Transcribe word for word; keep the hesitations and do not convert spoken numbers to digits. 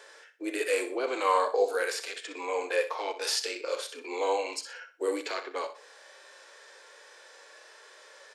we did a webinar over at Escape Student Loan Debt called The State of Student Loans, where we talked about